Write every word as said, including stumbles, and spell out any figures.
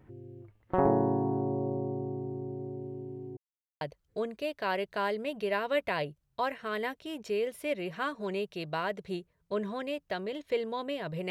उनके कार्यकाल में गिरावट आई और हालांकि जेल से रिहा होने के बाद भी उन्होंने तमिल फिल्मों में अभिनय